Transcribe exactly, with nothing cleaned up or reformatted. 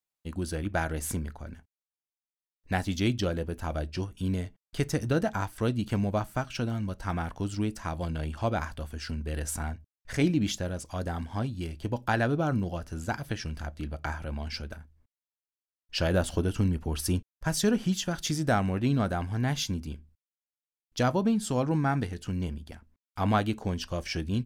سرمایه‌گذاری بررسی میکنه. نتیجه جالب توجه اینه که تعداد افرادی که موفق شدن با تمرکز روی توانایی‌ها به اهدافشون برسن خیلی بیشتر از آدم‌هاییه که با غلبه بر نقاط ضعفشون تبدیل به قهرمان شدن. شاید از خودتون میپرسین پس چرا هیچ وقت چیزی در مورد این آدم‌ها نشنیدیم؟ جواب این سوال رو من بهتون نمیگم، اما اگه کنجکاو شدین